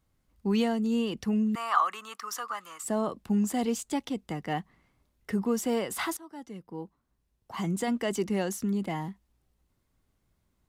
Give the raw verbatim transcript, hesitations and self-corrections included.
우연히 동네 어린이 도서관에서 봉사를 시작했다가 그곳에 사서가 되고 관장까지 되었습니다.